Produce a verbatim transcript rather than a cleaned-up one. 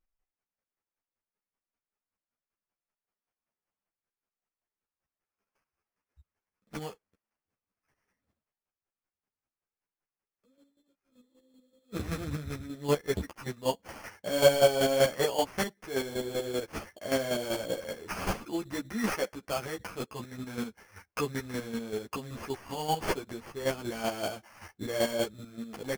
Ouais. Ouais, effectivement. Euh, et en fait, euh, euh, au début, ça peut paraître comme une, comme une, comme une souffrance de faire la, la, la